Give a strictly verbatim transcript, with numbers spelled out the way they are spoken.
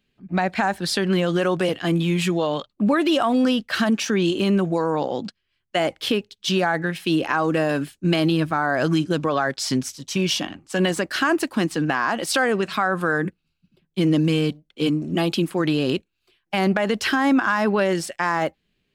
My path was certainly a little bit unusual. We're the only country in the world that kicked geography out of many of our elite liberal arts institutions. And as a consequence of that, it started with Harvard in the mid, in nineteen forty-eight. And by the time I was at